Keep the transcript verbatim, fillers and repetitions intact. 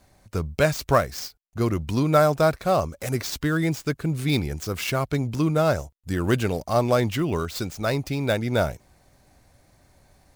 the best price. Go to Blue Nile dot com and experience the convenience of shopping Blue Nile, the original online jeweler since nineteen ninety-nine.